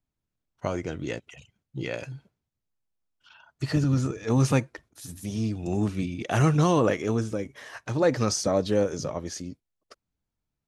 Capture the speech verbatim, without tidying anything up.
Probably gonna be Endgame. Yeah. Because it was it was like the movie. I don't know. Like it was like I feel like nostalgia is obviously